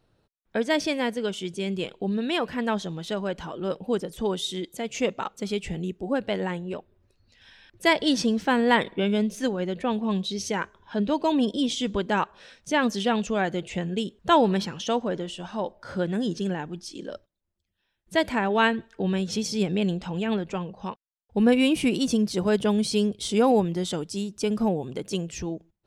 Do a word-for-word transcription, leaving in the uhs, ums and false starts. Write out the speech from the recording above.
而在现在这个时间点，我们没有看到什么社会讨论或者措施在确保这些权利不会被滥用。在疫情泛滥、人人自危的状况之下，很多公民意识不到这样子让出来的权利，到我们想收回的时候，可能已经来不及了。在台湾，我们其实也面临同样的状况，我们允许疫情指挥中心使用我们的手机监控我们的进出，